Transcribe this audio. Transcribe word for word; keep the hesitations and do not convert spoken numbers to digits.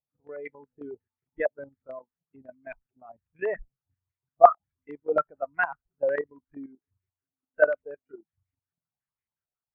were able to get themselves in a mess like this. But if we look at the map, they're able to set up their troops